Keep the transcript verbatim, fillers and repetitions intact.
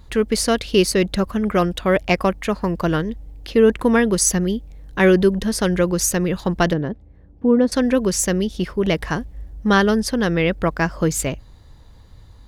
মৃত্যুৰ পিছত সেই চৈধ্যখন গ্ৰন্থৰ একত্ৰ সংকলন ক্ষীৰোদকুমাৰ গোস্বামী আৰু দুগ্ধচন্দ্ৰ গোস্বামীৰ সম্পাদনাত পূৰ্ণচন্দ্ৰ গোস্বামী শিশু লেখা মালঞ্চ নামেৰে প্ৰকাশ হৈছে।